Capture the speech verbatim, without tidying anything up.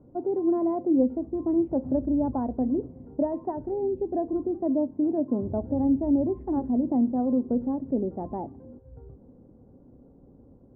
ती रुग्णालयात यशस्वीपणे शस्त्रक्रिया पार पडली. राज ठाकरे यांची प्रकृती सध्या स्थिर असून डॉक्टरांच्या निरीक्षणाखाली त्यांच्यावर उपचार केले जात आहेत.